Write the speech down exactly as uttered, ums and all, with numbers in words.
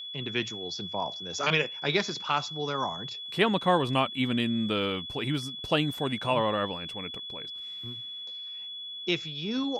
individuals involved in this. I mean, I guess it's possible there aren't. Cale Makar was not even in the play. He was playing for the Colorado Avalanche when it took place. If you